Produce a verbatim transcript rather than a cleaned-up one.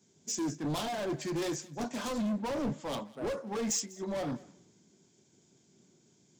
is that my attitude is, what the hell are you running from? Right. What race are you running from?